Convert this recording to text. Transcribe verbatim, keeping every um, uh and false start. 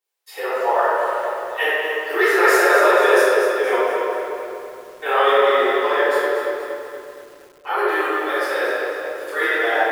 tear apart. And the reason I say it like this is, you know, and I'll even give you the players. I would do, like I said, three in the back.